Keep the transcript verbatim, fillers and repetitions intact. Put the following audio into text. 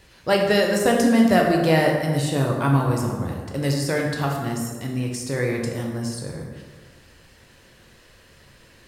Like the, the sentiment that we get in the show, I'm always all right. And there's a certain toughness in the exterior to Ann Lister.